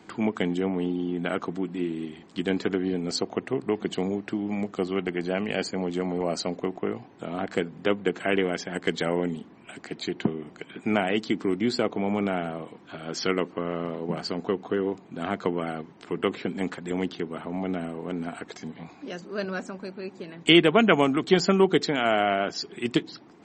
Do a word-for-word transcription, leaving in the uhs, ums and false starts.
tu mukan je mu yi da aka bude gidan talabijin na Sokoto lokacin hutu muka zo daga jami'a sai mu je mu yi wasan kwaikwayo don haka dab da karewa sai aka jawo ni aka ce to ina aiki producer kuma muna uh, sarrafa wasan kwaikwayo don haka ba production din kaɗai muke ba har muna wannan acting din. Yes, wani wasan kwaikwayo kenan? Eh daban-daban kin san lokacin a uh,